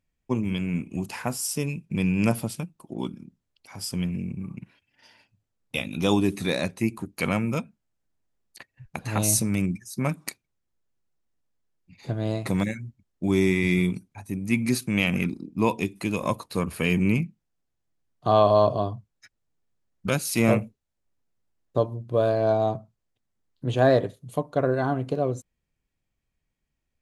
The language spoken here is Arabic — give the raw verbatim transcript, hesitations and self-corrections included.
من وتحسن من نفسك وتحسن من يعني جودة رئتك والكلام ده. تمام. هتحسن من جسمك تمام. كمان، وهتديك جسم يعني لائق كده اكتر، فاهمني؟ اه اه اه. بس طب يعني. طب آه، مش عارف، بفكر اعمل كده بس.